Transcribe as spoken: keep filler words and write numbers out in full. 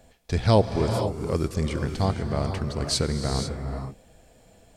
to help with other things you're going to talk about in terms of like setting boundaries.